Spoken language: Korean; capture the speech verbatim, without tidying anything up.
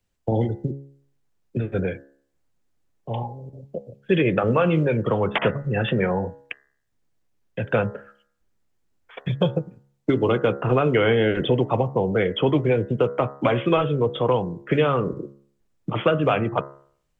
어, 근데, 그- 네네. 어, 확실히 낭만 있는 그런 걸 진짜 많이 하시네요. 약간, 그 뭐랄까, 다낭 여행을 저도 가봤었는데, 저도 그냥 진짜 딱 말씀하신 것처럼, 그냥 마사지 많이 받,